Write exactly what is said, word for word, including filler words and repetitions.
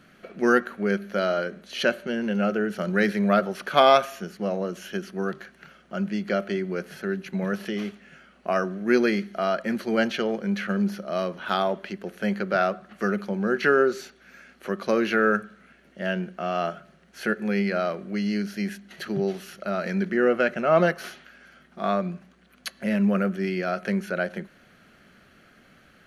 work with uh, Shefman and others on raising rivals costs, as well as his work on vGuppy with Serge Morsi, are really uh, influential in terms of how people think about vertical mergers, foreclosure, and uh, certainly uh, we use these tools uh, in the Bureau of Economics. Um, and one of the uh, things that I think